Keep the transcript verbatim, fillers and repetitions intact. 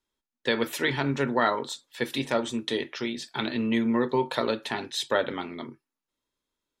There were three hundred wells, fifty thousand date trees, and innumerable coloured tents spread among them.